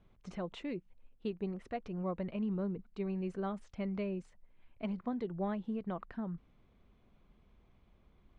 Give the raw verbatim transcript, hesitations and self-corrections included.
To tell truth, he had been expecting Robin any moment during these last ten days, and had wondered why he had not come.